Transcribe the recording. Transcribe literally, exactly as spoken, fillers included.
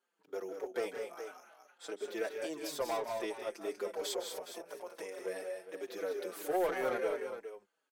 beror på pengar. Så det betyder inte som alltid att ligga på soffan och titta på T V. Det betyder att du får göra det